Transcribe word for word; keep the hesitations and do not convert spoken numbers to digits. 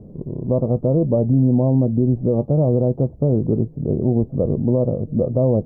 бар катары баягы диний маалымат берүүчүлөр катары азыр айтып атпайбы көрүүчүлөр угуучулар булар дагы